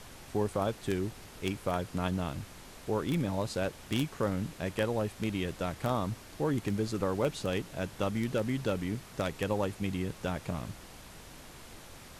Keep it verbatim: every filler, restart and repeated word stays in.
four five two, eight five nine nine, or email us at b crone at get a life media dot com, or you can visit our website at w w w dot get a life media dot com.